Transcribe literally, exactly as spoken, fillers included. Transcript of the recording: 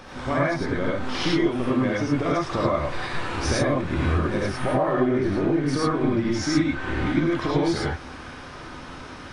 Plastica, shield from massive dust cloud. Sound can be heard as far away as only a certain D C, even closer.